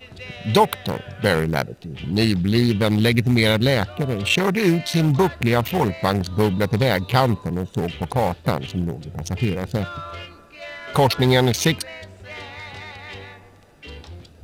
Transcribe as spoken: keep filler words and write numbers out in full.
doktor Barry Laverty, nybliven legitimerad läkare, körde ut sin buckliga folkvagnsbubbla till vägkanten och såg på kartan som låg i passagerarsätet. Korsningen six